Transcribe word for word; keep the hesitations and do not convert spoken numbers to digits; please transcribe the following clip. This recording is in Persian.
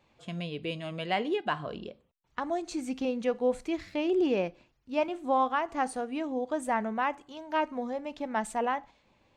محکمه بین‌المللی بهائیه. اما این چیزی که اینجا گفتی خیلیه. یعنی واقعا تساوی حقوق زن و مرد اینقدر مهمه که مثلا